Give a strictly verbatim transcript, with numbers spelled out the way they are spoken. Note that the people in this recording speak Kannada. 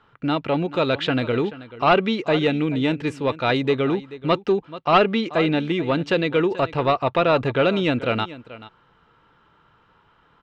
ನ ಪ್ರಮುಖ ಲಕ್ಷಣಗಳು, ಆರ್ಬಿಐಯನ್ನು ನಿಯಂತ್ರಿಸುವ ಕಾಯಿದೆಗಳು ಮತ್ತು ಆರ್ಬಿಐನಲ್ಲಿ ವಂಚನೆಗಳು ಅಥವಾ ಅಪರಾಧಗಳ ನಿಯಂತ್ರಣ.